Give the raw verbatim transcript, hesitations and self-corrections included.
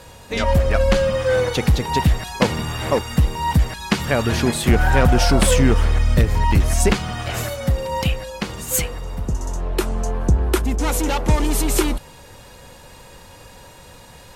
Yep, yep. Check, check, check. Oh, oh. Frère de chaussures, frère de chaussures. F D C. F D C. Dites-moi si la police ici